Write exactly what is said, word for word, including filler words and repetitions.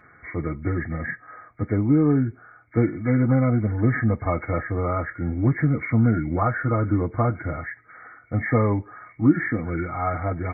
for their business, but they really, they, they may not even listen to podcasts, so they're asking, what's in it for me? Why should I do a podcast? And so recently I had the